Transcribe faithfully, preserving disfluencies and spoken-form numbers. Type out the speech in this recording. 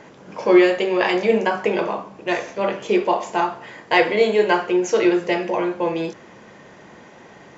Korea thing where I knew nothing about like all the K-pop stuff. I really knew nothing, so it was damn boring for me.